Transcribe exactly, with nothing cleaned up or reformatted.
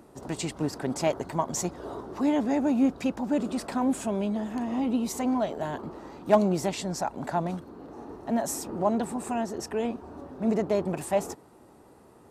The British Blues Quintet, they come up and say, where, where were you people, where did you come from, you know, how, how do you sing like that? And young musicians up and coming, and that's wonderful for us, it's great. I mean, we did the Edinburgh Festival.